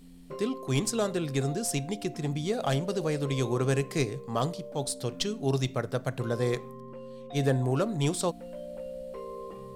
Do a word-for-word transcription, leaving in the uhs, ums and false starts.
குயின்ஸ்லாந்தில் இருந்து சிட்னிக்கு திரும்பிய ஐம்பது வயதுடைய ஒருவருக்கு மாங்கி பாக்ஸ் தொற்று உறுதிப்படுத்தப்பட்டுள்ளது. இதன் மூலம் நியூ சவுத்